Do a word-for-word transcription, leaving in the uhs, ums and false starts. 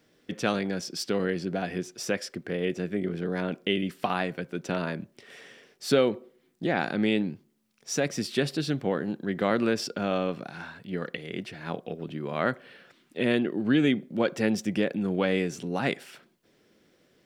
telling us stories about his sexcapades. I think it was around eighty-five at the time. So, yeah, I mean, sex is just as important regardless of uh, your age, how old you are. And really what tends to get in the way is life.